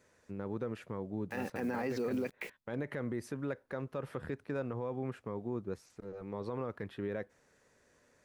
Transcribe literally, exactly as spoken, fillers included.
ان ابوه ده مش موجود أ- مثلا، انا مع ان عايز اقول كان لك. مع ان كان بيسيب لك كام طرف خيط كده ان هو ابوه مش موجود، بس معظمنا ما كانش بيركز.